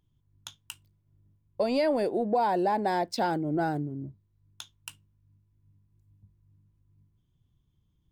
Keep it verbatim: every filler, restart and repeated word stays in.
Onye nwe ụgbọala na-acha anụnụ anụnụ?